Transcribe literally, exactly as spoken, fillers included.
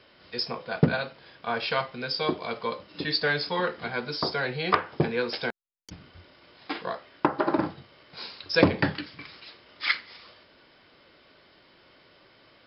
it's not that bad. I sharpen this up. I've got two stones for it. I have this stone here and the other stone. Right. Second.